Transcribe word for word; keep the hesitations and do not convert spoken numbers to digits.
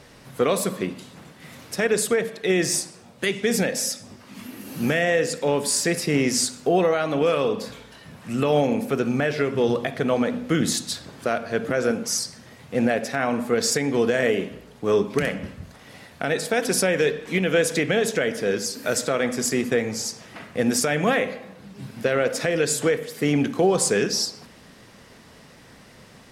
Philosophy. Taylor Swift is big business. Mayors of cities all around the world long for the measurable economic boost that her presence in their town for a single day will bring. And it's fair to say that university administrators are starting to see things in the same way. There are Taylor Swift-themed courses